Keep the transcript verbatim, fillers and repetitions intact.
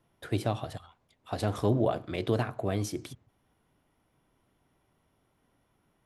推销好像好像和我没多大关系。比